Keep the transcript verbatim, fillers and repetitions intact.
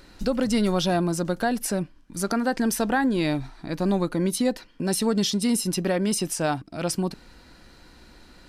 Добрый день, уважаемые забайкальцы. В законодательном собрании, это новый комитет, на сегодняшний день, сентября месяца, рассмотрен